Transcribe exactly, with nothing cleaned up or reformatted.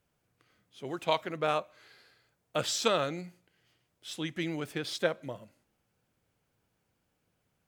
So we're talking about a son sleeping with his stepmom.